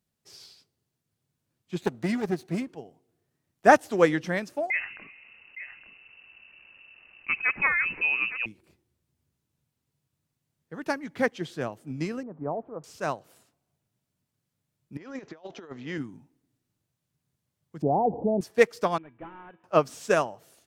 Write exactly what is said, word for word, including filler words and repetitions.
just to be with his people. That's the way you're transformed. Every time you catch yourself kneeling at the altar of self, kneeling at the altar of you, with your eyes fixed on the God of self,